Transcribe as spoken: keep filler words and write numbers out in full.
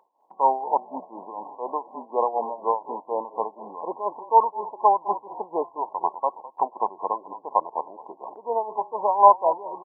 odbici szedów i zbiorowego inżynieryjnego. Rekonstruktorów jest około dwieście czterdzieści osób, na przykład komputery chorągwi Stefana Pawłowskiego. Jedynie nie powtarzam lata,